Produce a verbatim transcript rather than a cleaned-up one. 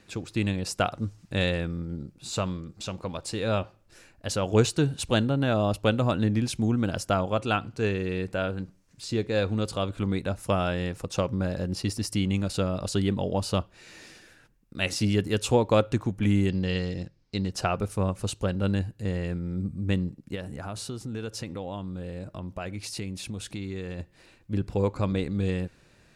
to stigninger i starten, øh, som, som kommer til at altså, ryste sprinterne og sprinterholdene en lille smule, men altså, der er jo ret langt, øh, der er cirka et hundrede og tredive kilometer fra, øh, fra toppen af, af den sidste stigning, og så, og så hjem over, så man kan sige, jeg, jeg tror godt, det kunne blive en, øh, en etape for, for sprinterne, øh, men ja, jeg har også siddet sådan lidt og tænkt over, om, øh, om Bike Exchange måske øh, ville prøve at komme af med